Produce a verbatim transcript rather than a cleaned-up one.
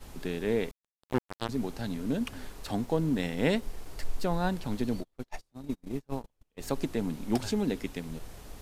모델에 하지 못한 이유는 정권 내에 특정한 경제적 목표를 달성하기 위해서 애썼기 때문이 욕심을 냈기 때문이에요.